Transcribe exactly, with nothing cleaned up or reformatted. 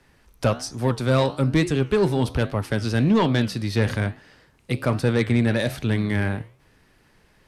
Dat wordt wel een bittere pil voor ons pretparkfans. Er zijn nu al mensen die zeggen... ik kan twee weken niet naar de Efteling... Uh,